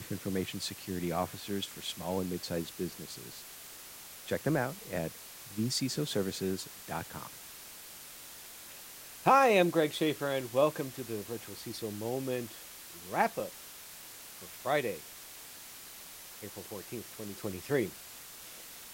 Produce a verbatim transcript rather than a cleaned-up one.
information security officers for small and mid-sized businesses. Check them out at v c i s o services dot com. Hi, I'm Greg Schaefer, and welcome to the Virtual C I S O Moment wrap-up for Friday, April fourteenth, twenty twenty-three.